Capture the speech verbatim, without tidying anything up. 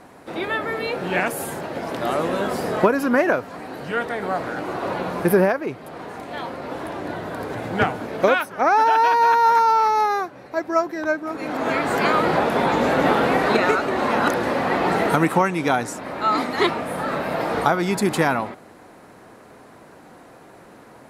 Do you remember me? Yes. Nautilus. What is it made of? Urethane rubber. Is it heavy? No. No. Oops. Ah! I broke it, I broke it. Yeah. I'm recording you guys. Oh, nice. I have a YouTube channel.